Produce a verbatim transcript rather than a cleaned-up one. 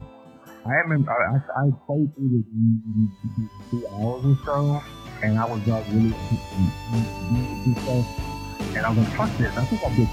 I remember I, I played through this in two hours or so, and I was uh, really into stuff. And I was like, fuck this. I think I did